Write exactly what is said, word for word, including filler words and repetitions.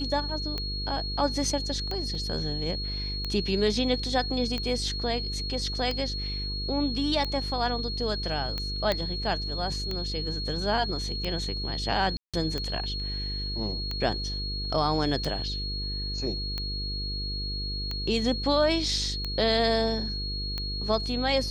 cuidado a, ao dizer certas coisas, estás a ver? Tipo, imagina que tu já tinhas dito a esses colegas, que esses colegas um dia até falaram do teu atraso. Olha, Ricardo, vê lá se não chegas atrasado, não sei o que, não sei o que mais, já há dois anos atrás. Hum. Pronto, ou há um ano atrás. Sim. E depois, uh, volta e meia,